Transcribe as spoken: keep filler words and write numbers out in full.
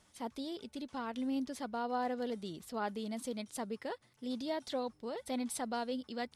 සතියේ ඉතිරි පාර්ලිමේන්තු සභාවාරවලදී ස්වාධීන සෙනෙට් සභික ලීඩියා ත්‍රෝප්ව සෙනෙට් සභාවෙන් ඉවත්